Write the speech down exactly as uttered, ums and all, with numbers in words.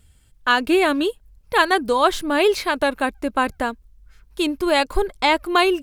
আগে আমি টানা দশ মাইল সাঁতার কাটতে পারতাম, কিন্তু এখন এক মাইল